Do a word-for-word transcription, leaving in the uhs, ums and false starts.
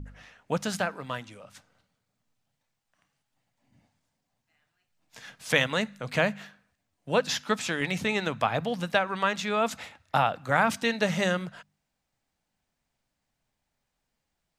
What does that remind you of? Family, okay. What scripture, anything in the Bible that that reminds you of? Uh, graft into him.